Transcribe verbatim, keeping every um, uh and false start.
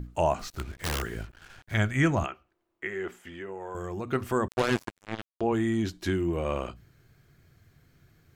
Austin area. And Elon, if you're looking for a place for employees to uh,